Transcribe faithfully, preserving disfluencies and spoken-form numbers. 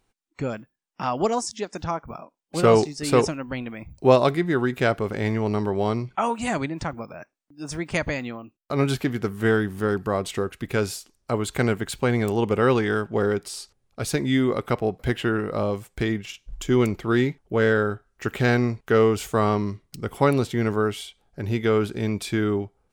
Good. Uh, what else did you have to talk about? What so, else did you say so, you had something to bring to me? Well, I'll give you a recap of annual number one. Oh, yeah. We didn't talk about that. Let's recap annual. And I'll just give you the very, very broad strokes because I was kind of explaining it a little bit earlier where it's, I sent you a couple picture of page two and three where Draken goes from the coinless universe and he goes into